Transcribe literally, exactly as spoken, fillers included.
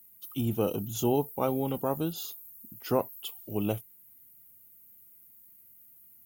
either absorbed by Warner Brothers, dropped, or left